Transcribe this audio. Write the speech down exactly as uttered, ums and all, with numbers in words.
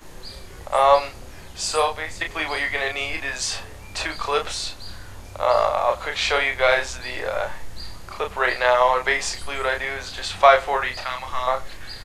Um, so basically what you're going to need is two clips. Uh, I'll quick show you guys the uh, clip right now, and basically what I do is just five forty Tomahawk